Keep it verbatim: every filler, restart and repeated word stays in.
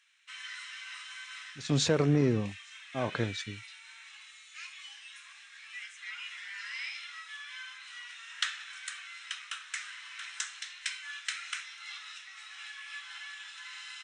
Es un cernido. Ah, ok, sí.